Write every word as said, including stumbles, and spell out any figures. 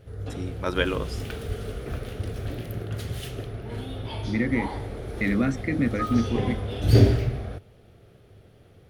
Sí, más veloz. Mira que el básquet me parece un deporte